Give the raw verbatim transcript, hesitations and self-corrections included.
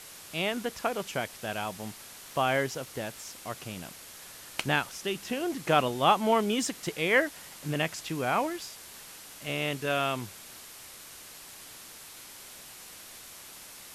and the title track to that album, Fires of Death's Arcanum. Now, stay tuned. Got a lot more music to air in the next two hours. And, um...